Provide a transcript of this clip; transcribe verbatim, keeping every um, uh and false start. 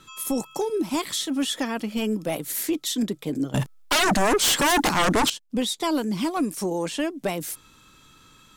Voorkom hersenbeschadiging bij fietsende kinderen. Ouders, grootouders, bestel een helm voor ze bij